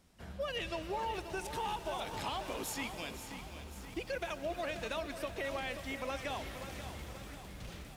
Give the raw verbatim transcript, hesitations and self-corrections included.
What in the world is this combo? What a combo sequence. He could have had one more hit that would have been so K Y S G, but let's go.